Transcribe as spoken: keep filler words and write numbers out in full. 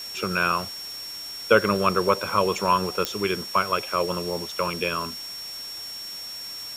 from now, they're going to wonder what the hell was wrong with us, so we didn't fight like hell when the world was going down.